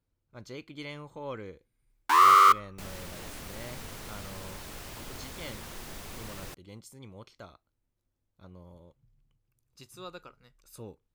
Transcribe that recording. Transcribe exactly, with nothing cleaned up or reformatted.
まあ、ジェイク・ギレンホール主演の映画ですね。あの事件にもなって現実にも起きたあの実話だからね。そう